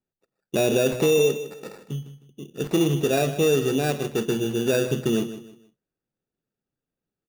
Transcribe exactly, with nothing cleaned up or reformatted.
La verdad es que es que ni siquiera puedo decir nada porque pues eso ya es opinión.